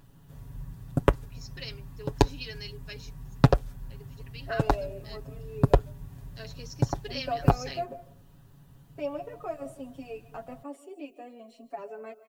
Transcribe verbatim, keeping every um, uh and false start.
Espreme, tem outro gira nele, faz. Ele gira bem rápido. É, né? Outro gira. Eu acho que é isso que espreme, então, eu não sei. Muita, tem muita coisa assim que até facilita a gente em casa, mas